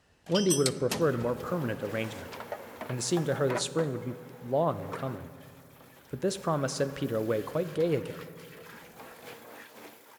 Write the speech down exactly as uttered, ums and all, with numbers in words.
Wendy would have preferred a more permanent arrangement, and it seemed to her that spring would be long in coming. But this promise sent Peter away quite gay again.